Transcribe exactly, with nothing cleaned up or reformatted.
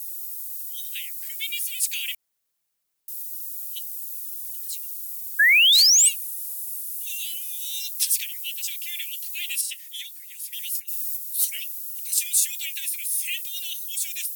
仕事に対する正当な報酬です。